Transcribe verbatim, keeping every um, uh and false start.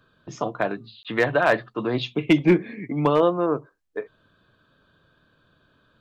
São, cara, de verdade, com todo respeito. Mano,